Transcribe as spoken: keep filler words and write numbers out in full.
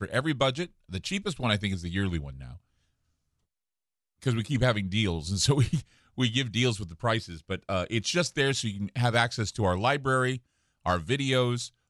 for every budget. The cheapest one, I think, is the yearly one now because we keep having deals, and so we, we give deals with the prices. But uh, it's just there so you can have access to our library, our videos,